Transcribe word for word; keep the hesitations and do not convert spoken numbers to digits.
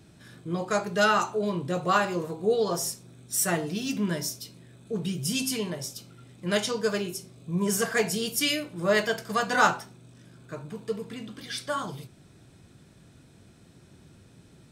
Но когда он добавил в голос солидность, убедительность и начал говорить: не заходите в этот квадрат, как будто бы предупреждал.